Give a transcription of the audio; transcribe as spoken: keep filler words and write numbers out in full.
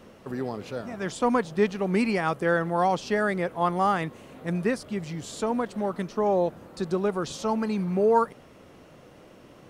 whatever you want to share. Yeah, there's so much digital media out there, and we're all sharing it online, and this gives you so much more control to deliver so many more